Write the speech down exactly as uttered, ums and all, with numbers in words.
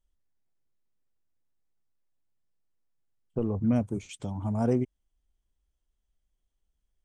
चलो मैं पूछता हूँ हमारे भी।